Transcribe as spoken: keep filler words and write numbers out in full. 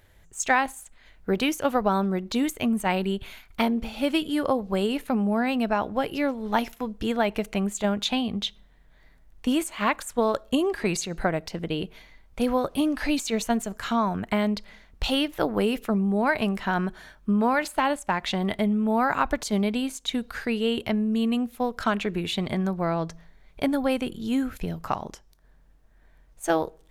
stress, reduce overwhelm, reduce anxiety, and pivot you away from worrying about what your life will be like if things don't change. These hacks will increase your productivity. They will increase your sense of calm and pave the way for more income, more satisfaction, and more opportunities to create a meaningful contribution in the world in the way that you feel called. So